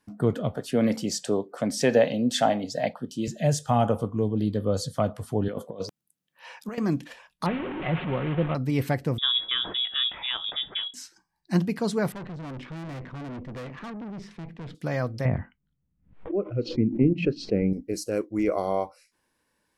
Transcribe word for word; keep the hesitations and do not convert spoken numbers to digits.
good opportunities to consider in Chinese equities as part of a globally diversified portfolio, of course. Raymond, are you as worried about the effect of... And because we are focusing on China economy today, how do these factors play out there? What has been interesting is that we are